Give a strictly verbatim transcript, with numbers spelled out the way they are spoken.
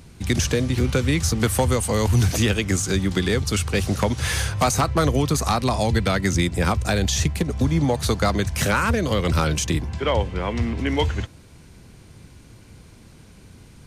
ständig unterwegs. Und bevor wir auf euer hundertjähriges Jubiläum zu sprechen kommen, was hat mein rotes Adlerauge da gesehen? Ihr habt einen schicken Unimog sogar mit Kran in euren Hallen stehen. Genau, wir haben einen Unimog mit